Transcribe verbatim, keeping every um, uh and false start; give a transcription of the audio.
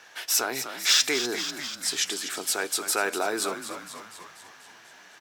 Sei still, zischte sie von Zeit zu Zeit leise.